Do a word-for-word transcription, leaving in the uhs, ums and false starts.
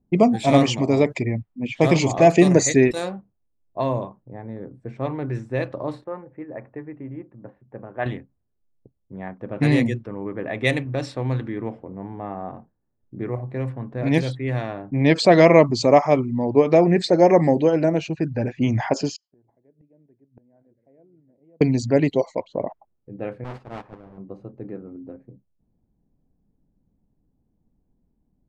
تقريبا، في انا مش شرم اه. متذكر يعني، مش فاكر شرم شفتها فين اكتر بس. حتة. اه يعني في شرم بالذات اصلا في الاكتيفيتي دي بس بتبقى غالية. يعني بتبقى غالية امم جدا، وبيبقى الأجانب بس هم اللي بيروحوا، إن هم بيروحوا كده في منطقة كده نفس فيها. نفسي اجرب بصراحه الموضوع ده، ونفسي اجرب موضوع اللي انا اشوف الدلافين، حاسس الحاجات دي جامده جدا يعني، الحياه المائيه بالنسبه لي تحفه بصراحه. الدلافين بصراحة حلوة، أنا اتبسطت جدا بالدلافين.